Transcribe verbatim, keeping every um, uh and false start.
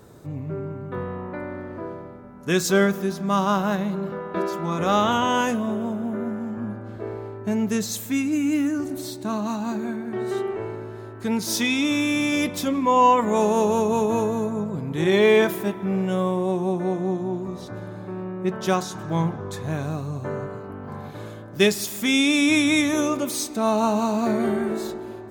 This earth is mine, it's what I own, and this field of stars can see tomorrow, and if it knows, it just won't tell. This field of stars